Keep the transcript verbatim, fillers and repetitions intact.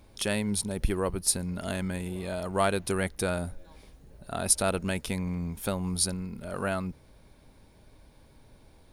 James Napier Robertson. I am a uh, writer-director. I started making films in around